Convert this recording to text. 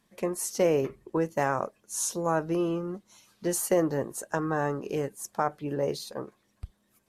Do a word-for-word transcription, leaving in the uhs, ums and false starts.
American state without Slovene descendants among its population.